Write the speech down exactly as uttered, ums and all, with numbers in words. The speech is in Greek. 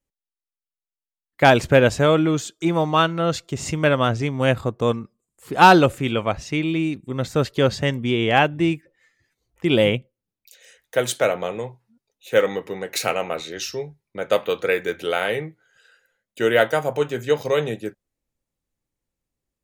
Καλησπέρα σε όλους. Είμαι ο Μάνος και σήμερα μαζί μου έχω τον άλλο φίλο Βασίλη, γνωστός και ως N B A Addict. Τι λέει? Καλησπέρα Μάνο. Χαίρομαι που είμαι ξανά μαζί σου μετά από το trade deadline και οριακά θα πω και δύο χρόνια, γιατί